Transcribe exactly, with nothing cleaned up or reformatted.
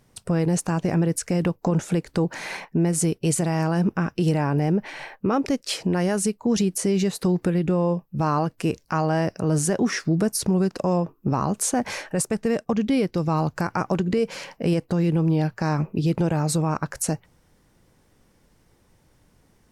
Spojené státy americké do konfliktu mezi Izraelem a Íránem. Mám teď na jazyku říci, že vstoupili do války, ale lze už vůbec mluvit o válce? Respektive od kdy je to válka a od kdy je to jenom nějaká jednorázová akce?